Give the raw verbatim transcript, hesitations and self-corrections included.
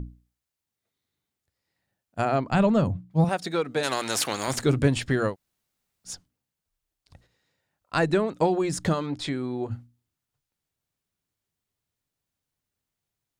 Um, I don't know. We'll have to go to Ben on this one. Let's go to Ben Shapiro. I don't always come to